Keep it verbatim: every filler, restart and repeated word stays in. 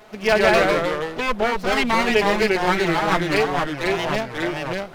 किया जाएगा तो बहुत सारी मांग लेंगे